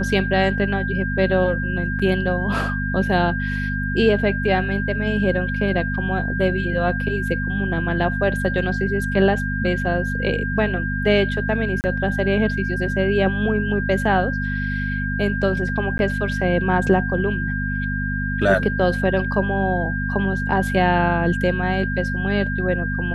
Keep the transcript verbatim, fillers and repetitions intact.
siempre adentro, no, yo dije, pero no entiendo, o sea, y efectivamente me dijeron que era como debido a que hice como una mala fuerza, yo no sé si es que las pesas, eh, bueno, de hecho también hice otra serie de ejercicios ese día muy, muy pesados, entonces como que esforcé más la columna, porque Claro. todos fueron como, como hacia el tema del peso muerto y bueno, como